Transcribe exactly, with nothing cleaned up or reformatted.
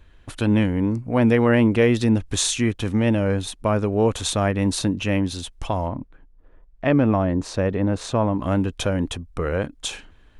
afternoon, when they were engaged in the pursuit of minnows by the waterside in Saint James's Park, Emmeline said in a solemn undertone to Bert,